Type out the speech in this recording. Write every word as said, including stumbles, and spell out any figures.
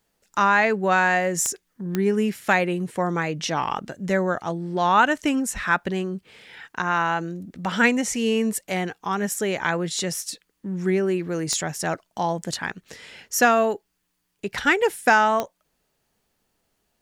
I was really fighting for my job. There were a lot of things happening um, behind the scenes. And honestly, I was just really, really stressed out all the time. So it kind of felt